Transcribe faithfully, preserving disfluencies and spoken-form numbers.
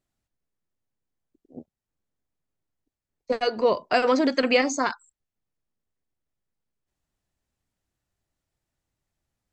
Jago, eh, maksudnya udah terbiasa.